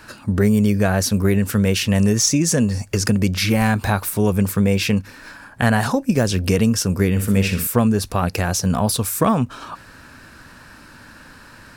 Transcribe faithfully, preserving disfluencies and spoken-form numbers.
bringing you guys some great information. And this season is going to be jam-packed full of information. And I hope you guys are getting some great information from this podcast and also from